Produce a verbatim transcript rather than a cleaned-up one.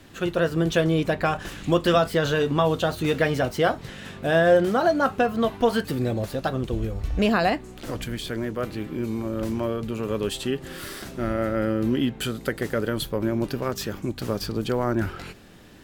Przychodzi trochę zmęczenie i taka motywacja, że mało czasu i organizacja, no ale na pewno pozytywne emocje, tak bym to ujął. Michale? Oczywiście, jak najbardziej, ma dużo radości i tak jak Adrian wspomniał, motywacja, motywacja do działania.